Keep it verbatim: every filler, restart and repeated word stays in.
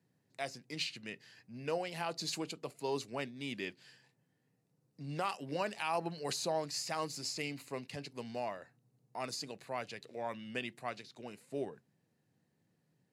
as an instrument, knowing how to switch up the flows when needed. Not one album or song sounds the same from Kendrick Lamar on a single project or on many projects going forward.